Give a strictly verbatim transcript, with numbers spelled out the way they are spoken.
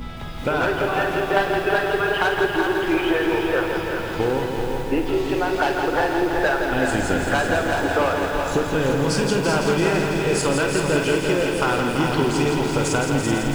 یکی که من قصد نیستم عزیزم قدم کوتاه. خب موسیقی درباره اصالت در جایی که فرمودی توضیح مختصر میدید؟